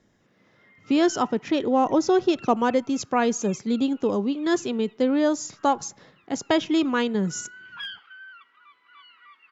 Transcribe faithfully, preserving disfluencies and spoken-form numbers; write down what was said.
fears of a trade war also hit commodities prices leading to a weakness in materials stocks especially miners